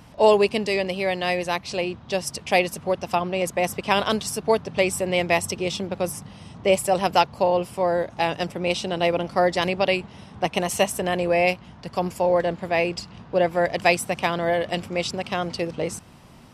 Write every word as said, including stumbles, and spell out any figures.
All we can do in the here and now is actually just try to support the family as best we can and to support the police in the investigation, because they still have that call for uh, information, and I would encourage anybody that can assist in any way to come forward and provide whatever advice they can or information they can to the police.